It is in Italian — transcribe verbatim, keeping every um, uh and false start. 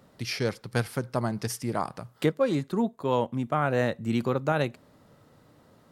t-shirt perfettamente stirata. Che poi il trucco mi pare di ricordare